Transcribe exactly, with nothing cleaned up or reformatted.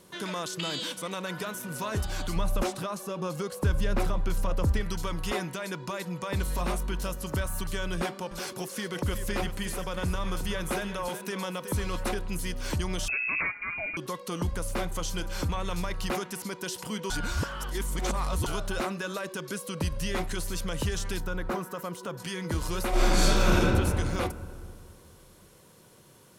Marsch, nein, sondern einen ganzen Wald. Du machst auf Straße, aber wirkst der wie ein Trampelpfad, auf dem du beim Gehen deine beiden Beine verhaspelt hast. Du wärst so gerne Hip-Hop, Profilbild Graffiti-Piece, aber dein Name wie ein Sender, auf dem man ab zehn Uhr Titten sieht. Junge Sch Doktor Lukas Frank Verschnitt, Maler Mikey wird jetzt mit der Sprühdose. Also rüttel an der Leiter, bis du die Dielen küsst. Nicht mal hier steht deine Kunst auf einem stabilen Gerüst. Das gehört